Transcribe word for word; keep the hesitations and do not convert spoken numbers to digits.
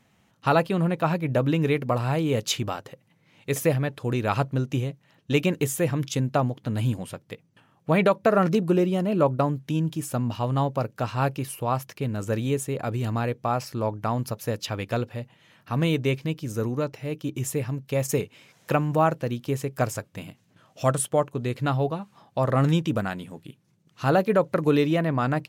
हालांकि उन्होंने कहा कि डबलिंग रेट बढ़ा है, ये अच्छी बात है, इससे हमें थोड़ी राहत मिलती है, लेकिन इससे हम चिंता मुक्त नहीं हो सकते। वहीं डॉक्टर रणदीप गुलेरिया ने लॉकडाउन तीन की संभावनाओं पर कहा कि स्वास्थ्य के नजरिए से अभी हमारे पास लॉकडाउन सबसे अच्छा विकल्प है। हमें ये देखने की जरूरत है कि इसे हम कैसे क्रमवार तरीके से कर सकते हैं। हॉटस्पॉट को देखना होगा और रणनीति बनानी होगी। हालांकि डॉक्टर गुलेरिया ने माना